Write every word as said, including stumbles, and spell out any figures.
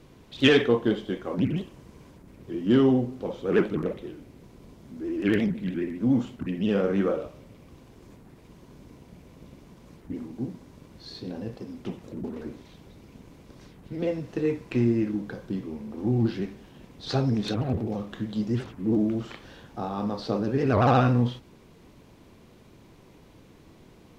Cirkelkus kan e eu passarei por aquele. Bem que Deus primeiro arribará. Ningú se n'anet en tot correr. Mentre que el capellon rouge s'amusava a cueillir des flors, a amassar de velanos,